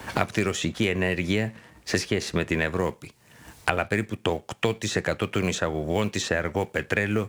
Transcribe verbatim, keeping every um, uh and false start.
από τη ρωσική ενέργεια σε σχέση με την Ευρώπη. Αλλά περίπου το οκτώ τοις εκατό των εισαγωγών της σε αργό πετρέλαιο